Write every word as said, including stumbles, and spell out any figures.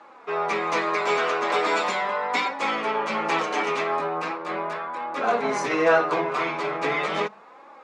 La misère a compris.